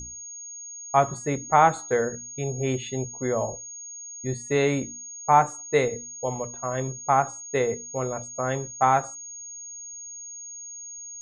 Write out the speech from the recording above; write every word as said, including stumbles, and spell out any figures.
How to say pastor in Haitian Creole? You say paste one more time, paste one last time, paste.